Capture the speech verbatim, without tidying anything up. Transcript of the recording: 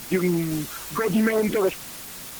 di un godimento